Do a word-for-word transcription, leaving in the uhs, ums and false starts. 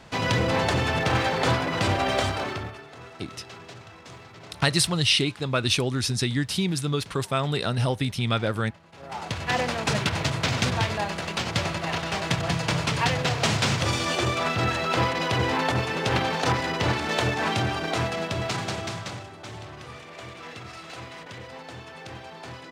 Eight. I just want to shake them by the shoulders and say, your team is the most profoundly unhealthy team I've ever. I don't know what